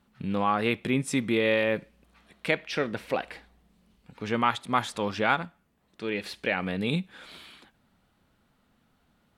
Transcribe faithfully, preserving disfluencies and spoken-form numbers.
No a jej princíp je capture the flag. Akože máš, máš stožiar, ktorý je vzpriamený